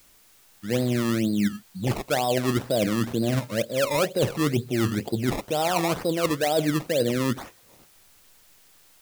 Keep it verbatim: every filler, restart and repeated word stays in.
vem buscar algo diferente, né? É, é, é o perfil do público, buscar uma sonoridade diferente.